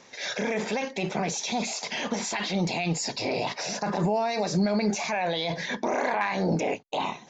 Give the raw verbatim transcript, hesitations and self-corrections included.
reflected from his chest with such intensity that the boy was momentarily blinded.